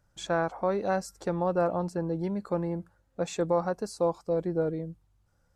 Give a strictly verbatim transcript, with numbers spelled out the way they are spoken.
شهرهایی است که ما در آن زندگی میکنیم و شباهت ساختاری داریم.